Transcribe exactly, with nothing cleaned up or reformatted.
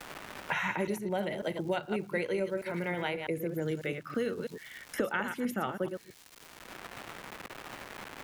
I just love it. Like, what we've greatly overcome in our life is a really big clue. So ask yourself, like,